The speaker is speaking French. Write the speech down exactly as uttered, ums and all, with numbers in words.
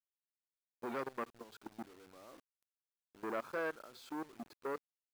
Regardons maintenant ce que dit le Réma. Velachen asur litbot